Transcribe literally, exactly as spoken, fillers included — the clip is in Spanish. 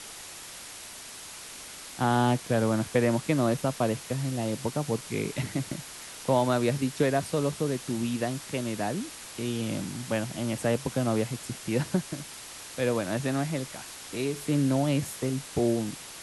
Ah, claro, bueno, esperemos que no desaparezcas en la época porque, como me habías dicho, era solo sobre tu vida en general. Y bueno, en esa época no habías existido. Pero bueno, ese no es el caso. Ese no es el punto.